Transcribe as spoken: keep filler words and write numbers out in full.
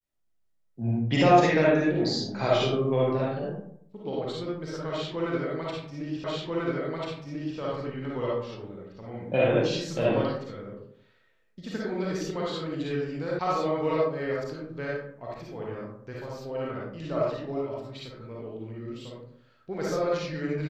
Bir daha tekrar edebilir misin? Karşılıklı gol derken? Futbol maçında mesela karşılık gol ne demek? Maç bittiğinde iki, karşılık gol ne demek? Maç bittiğinde iki tarafta birbirine gol atmış oldu demek, tamam mı? Evet, İlişki sıfırlar evet. gitmedi demek. İki takımın da eski maçlarını incelediğinde her zaman gol atmaya yatkın ve aktif oynayan, defansif oynamayan, illaki gol atmış takımlar olduğunu görürsen bu mesela bence güvenilir